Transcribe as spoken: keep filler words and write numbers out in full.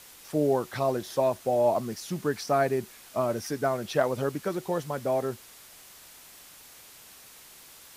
for college softball. I'm super excited uh, to sit down and chat with her because, of course, my daughter